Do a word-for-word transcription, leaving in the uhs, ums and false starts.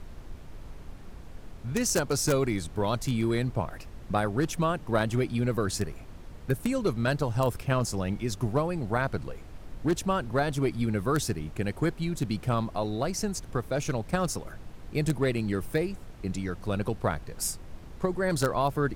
This episode is brought to you in part by Richmont Graduate University. The field of mental health counseling is growing rapidly. Richmont Graduate University can equip you to become a licensed professional counselor, integrating your faith into your clinical practice. Programs are offered